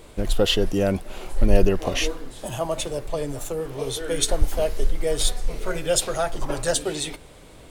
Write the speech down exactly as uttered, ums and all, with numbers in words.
especially at the end when they had their push. And how much of that play in the third was based on the fact that you guys were pretty desperate hockey team, as desperate as you